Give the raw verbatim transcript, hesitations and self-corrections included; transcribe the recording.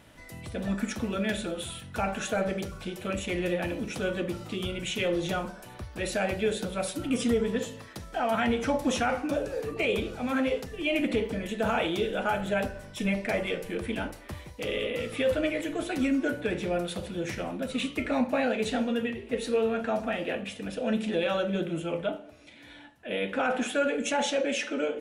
İşte Mach üç kullanıyorsanız, kartuşlar da bitti, ton şeyleri hani uçları da bitti, yeni bir şey alacağım vesaire diyorsanız aslında geçilebilir. Ama hani çok bu şart mı? Değil. Ama hani yeni bir teknoloji, daha iyi, daha güzel sinek kaydı yapıyor filan. E, fiyatına gelecek olsak yirmi dört lira civarında satılıyor şu anda. Çeşitli kampanyalar, geçen bana bir hepsi buradan kampanya gelmişti. Mesela on iki liraya alabiliyordunuz orada. E, kartuşları da üç aşağı beş yukarı